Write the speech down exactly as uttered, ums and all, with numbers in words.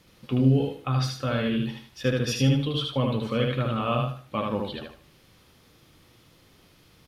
tuvo hasta el setecientos cuando fue declarada parroquia.